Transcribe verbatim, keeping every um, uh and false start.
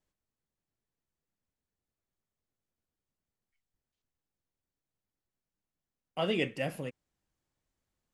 I think it definitely